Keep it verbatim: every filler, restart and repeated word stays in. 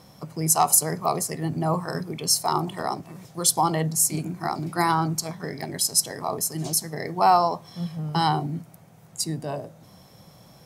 a police officer who obviously didn't know her, who just found her, on, responded to seeing her on the ground, to her younger sister, who obviously knows her very well, mm-hmm. um, to the